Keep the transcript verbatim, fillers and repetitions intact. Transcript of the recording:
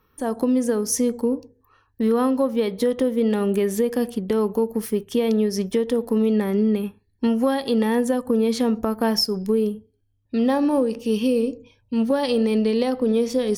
Saa kumi za usiku, viwango vya joto vinaongezeka kidogo kufikia nyuzi joto kumi na nne. Mvua inaanza kunyesha mpaka asubuhi. Mnamo wiki hii, mvua inaendelea kunyesha